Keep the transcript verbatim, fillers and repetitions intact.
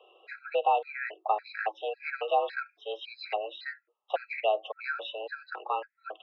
对待管辖境、社交及其城市政治的主流行政长官